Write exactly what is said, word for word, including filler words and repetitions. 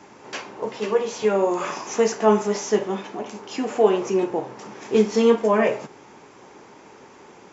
Okay, what is your first come first serve? Huh? What is Q four in Singapore? In Singapore, right?